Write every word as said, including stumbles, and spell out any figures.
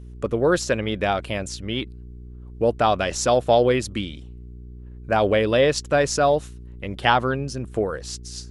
But the worst enemy thou canst meet wilt thou thyself always be. Thou waylayest thyself in caverns and forests.